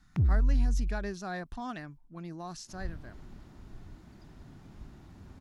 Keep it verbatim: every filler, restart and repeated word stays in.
Hardly has he got his eye upon him, when he lost sight of him.